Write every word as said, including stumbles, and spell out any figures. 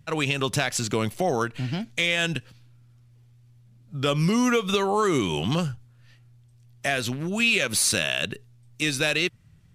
How do we handle taxes going forward? Mm-hmm. And the mood of the room, as we have said, is that if